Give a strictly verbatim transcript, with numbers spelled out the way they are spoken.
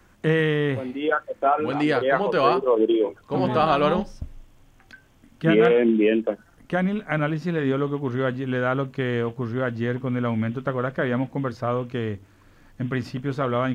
Eh, Buen día, ¿qué tal? Buen día, Andrea, ¿cómo te va? Rodrigo. ¿Cómo estás, Álvaro? ¿Qué bien, bien. ¿Qué análisis le dio lo que ocurrió ayer, le da lo que ocurrió ayer con el aumento? ¿Te acuerdas que habíamos conversado que en principio se hablaba